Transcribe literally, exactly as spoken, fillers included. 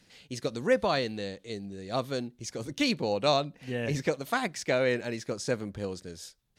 He's got the ribeye in the in the oven. He's got the keyboard on. Yeah. He's got the fags going, and he's got seven pilsners.